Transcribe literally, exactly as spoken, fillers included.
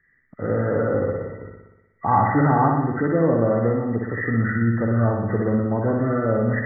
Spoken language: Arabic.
آه، عقلها عظم كده ولا دايما بتحس ان في كلام عظم كده؟ لان الموضوع ده مش